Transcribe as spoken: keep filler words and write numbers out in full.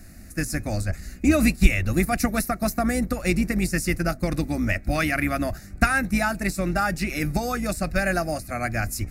stesse cose. Io vi chiedo, vi faccio questo accostamento e ditemi se siete d'accordo con me. Poi arrivano tanti altri sondaggi e voglio sapere la vostra, ragazzi.